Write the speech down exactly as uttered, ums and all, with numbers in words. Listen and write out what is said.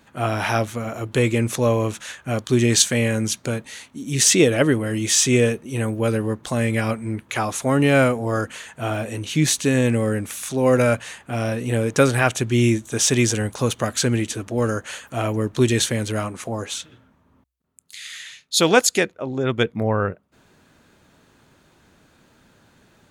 uh, have a, a big inflow of uh, Blue Jays fans, but you see it everywhere. You see it, you know, whether we're playing out in California or uh, in Houston or in Florida. Uh, you know, it doesn't have to be the cities that are in close proximity to the border uh, where Blue Jays fans are out in force. So let's get a little bit more